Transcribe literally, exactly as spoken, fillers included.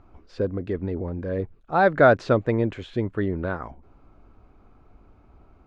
said McGivney one day. "I've got something interesting for you now."